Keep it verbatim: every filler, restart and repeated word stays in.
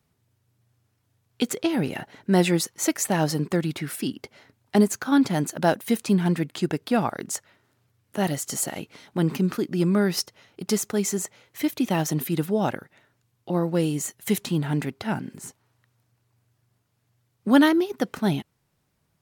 Its area measures six thousand thirty-two feet, and its contents about fifteen hundred cubic yards. That is to say, when completely immersed, it displaces fifty thousand feet of water, or weighs fifteen hundred tons. When I made the plan,